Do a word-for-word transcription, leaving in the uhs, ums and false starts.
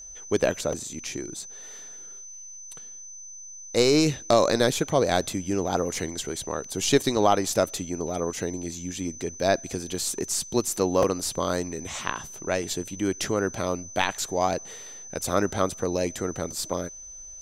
with the exercises you choose. A, oh, and I should probably add to unilateral training is really smart. So shifting a lot of your stuff to unilateral training is usually a good bet because it just, it splits the load on the spine in half, right? So if you do a two hundred pound back squat, that's one hundred pounds per leg, two hundred pounds of spine.